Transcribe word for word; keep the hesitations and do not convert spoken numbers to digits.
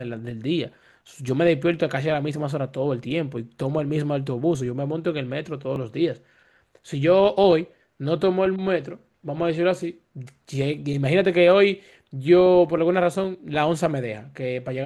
de la- del día. Yo me despierto casi a las mismas horas todo el tiempo y tomo el mismo autobús. Yo me monto en el metro todos los días. Si yo hoy no tomo el metro, vamos a decirlo así, lle- imagínate que hoy yo, por alguna razón, la onza me deja, que para llegar